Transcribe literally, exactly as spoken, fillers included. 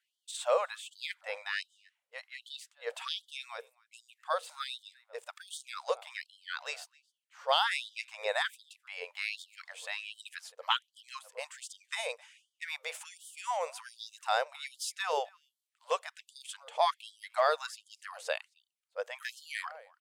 so distracting that you're, you're just you're talking with me personally. If the person's not looking at you, at least trying, making an effort to be engaged in what you're saying, even if it's not the most interesting thing. I mean, before phones were all the time, you would still look at the person talking regardless of what they were saying. So I think that's very important.